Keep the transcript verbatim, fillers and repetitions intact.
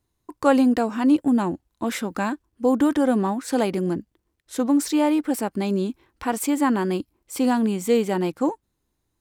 कलिंग दावहानि उनाव अश'कआ बौद्ध धोरोमाव सोलायदोंमोन, सुबुंस्रियारि फोसाबनायनि फारसे जानानै सिगांनि जै जानायखौ